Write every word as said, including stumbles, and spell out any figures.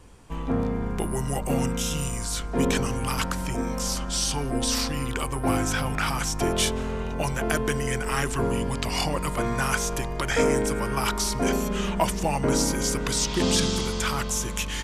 But when we're on keys, we can unlock things. Souls freed, otherwise held hostage. On the ebony and ivory with the heart of a Gnostic, but hands of a locksmith. A pharmacist, a prescription for the toxic.